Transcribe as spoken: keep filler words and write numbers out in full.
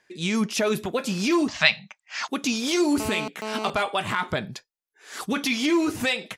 You chose, but what do you think? What do you think about what happened? What do you think